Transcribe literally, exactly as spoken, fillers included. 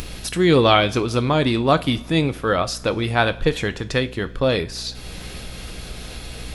Just realize it was a mighty lucky thing for us that we had a pitcher to take your place.